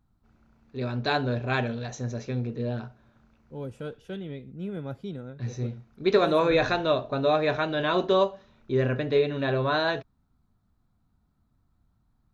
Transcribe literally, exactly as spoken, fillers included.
levantando, es raro la sensación que te da. Uy, yo, yo ni, me, ni me imagino, ¿eh? Sí. ¿Viste cuando vas viajando, cuando vas viajando en auto y de repente viene una lomada?